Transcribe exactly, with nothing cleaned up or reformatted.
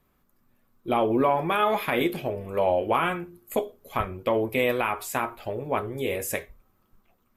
流浪貓喺銅鑼灣福群道嘅垃圾桶搵野食